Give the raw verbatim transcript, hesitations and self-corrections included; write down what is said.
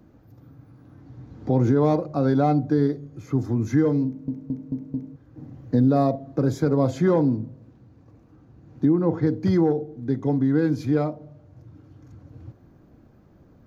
por llevar adelante su función en la preservación de un objetivo de convivencia